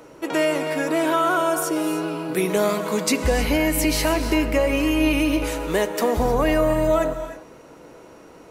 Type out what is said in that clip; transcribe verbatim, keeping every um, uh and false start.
देख रहा सी बिना कुछ कहे सी छड़ गई मैथों होयो।